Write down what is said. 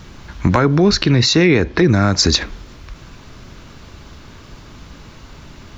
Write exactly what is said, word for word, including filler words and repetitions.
барбоскины серия тринадцать